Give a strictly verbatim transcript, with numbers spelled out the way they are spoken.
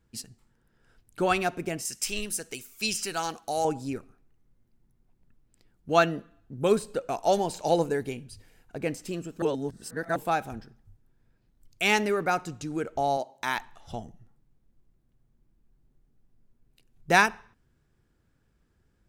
season, going up against the teams that they feasted on all year. Won most, uh, almost all of their games against teams with five hundred. And they were about to do it all at home. That